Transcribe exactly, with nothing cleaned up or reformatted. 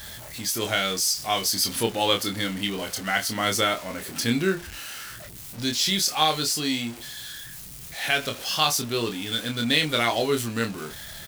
he still has, obviously, some football left in him. He would like to maximize that on a contender. The Chiefs obviously had the possibility, and, and the name that I always remember